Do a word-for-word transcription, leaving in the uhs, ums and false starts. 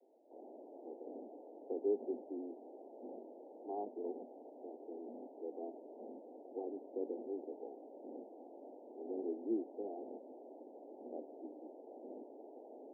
So this is the module that can give us one set of intervals. And then we use that as the